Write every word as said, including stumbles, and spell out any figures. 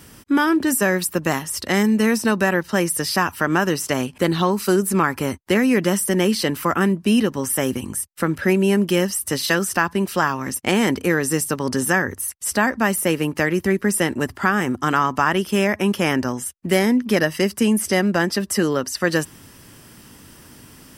Mom deserves the best, and there's no better place to shop for Mother's Day than Whole Foods Market. They're your destination for unbeatable savings. From premium gifts to show-stopping flowers and irresistible desserts. Start by saving thirty-three percent with Prime on all body care and candles. Then get a fifteen stem bunch of tulips for just